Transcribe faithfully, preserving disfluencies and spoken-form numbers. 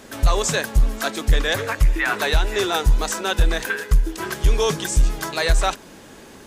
Lawose, Achokende, Layanila, Masina Dene, Yungo Kisi, Layasa.